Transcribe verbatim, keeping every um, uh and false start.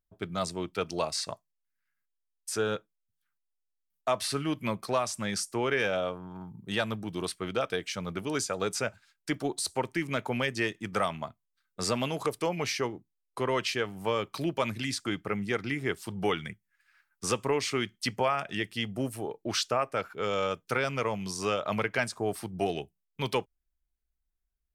під назвою «Тед Лассо». Це абсолютно класна історія. Я не буду розповідати, якщо не дивилися, але це типу спортивна комедія і драма. Замануха в тому, що, коротше, в клуб англійської прем'єр-ліги футбольний запрошують тіпа, який був у Штатах е, тренером з американського футболу. Ну, тобто